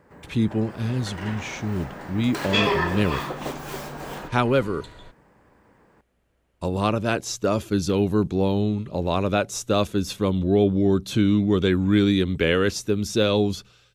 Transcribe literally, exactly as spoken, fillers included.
people, as we should. We are America. However, a lot of that stuff is overblown. A lot of that stuff is from World War Two, where they really embarrassed themselves